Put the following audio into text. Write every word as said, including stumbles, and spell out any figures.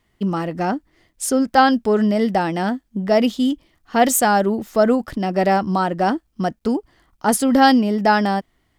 ಈ ಮಾರ್ಗ ಸುಲ್ತಾನ್ ಪುರ್ ನಿಲ್ದಾಣ, ಗರ್ಹಿ ಹರ್ಸಾರು ಫರೂಖ್ ನಗರ ಮಾರ್ಗ ಮತ್ತು ಅಸುಢ ನಿಲ್ದಾಣ